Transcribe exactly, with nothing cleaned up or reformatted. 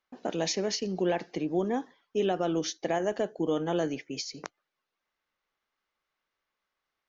Per la seva singular tribuna i la balustrada que corona l'edifici.